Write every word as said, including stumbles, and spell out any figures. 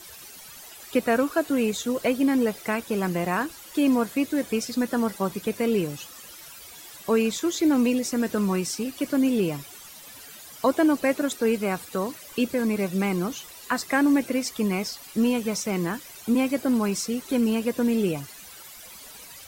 Και τα ρούχα του Ιησού έγιναν λευκά και λαμπερά, και η μορφή του επίσης μεταμορφώθηκε τελείως. Ο Ιησούς συνομίλησε με τον Μωυσή και τον Ηλία. Όταν ο Πέτρος το είδε αυτό, είπε ονειρευμένος, «Ας κάνουμε τρεις σκηνές, μία για σένα, μία για τον Μωυσή και μία για τον Ηλία».